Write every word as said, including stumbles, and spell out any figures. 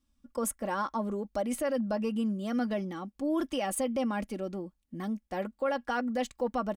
ಅದಕ್ಕೋಸ್ಕರ ಅವ್ರು ಪರಿಸರದ್ ಬಗೆಗಿನ್ ನಿಯಮಗಳ್ನ ಪೂರ್ತಿ ಅಸಡ್ಡೆ ಮಾಡ್ತಿರೋದು ನಂಗ್ ತಡ್ಕೊಳಕ್ಕಾಗ್ದಷ್ಟ್ ಕೋಪ ಬರ್ತಿದೆ.